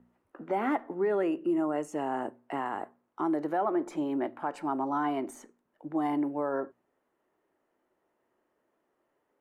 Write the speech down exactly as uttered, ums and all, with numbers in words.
that really, you know, as a, uh, on the development team at Pachamama Alliance, when we're